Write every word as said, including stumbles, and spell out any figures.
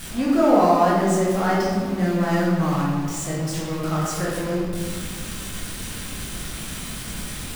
You go on as if I didn't know my own mind, said Mister Wilcox fretfully.